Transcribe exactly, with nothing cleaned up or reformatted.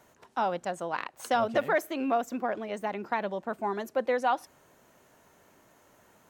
Oh, it does a lot. So okay. the first thing, most importantly, is that incredible performance, but there's also